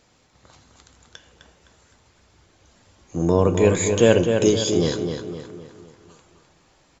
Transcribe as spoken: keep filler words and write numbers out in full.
Моргенштерн песня.